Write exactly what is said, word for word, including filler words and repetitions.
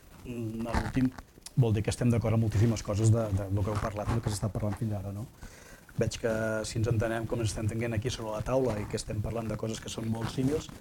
l'últim vol dir que estem d'acord amb moltíssimes coses de, de, del que heu parlat i del que s'està parlant fins ara, no? Veig que si ens entenem com ens estem tenint aquí sobre la taula i que estem parlant de coses que són molt símils,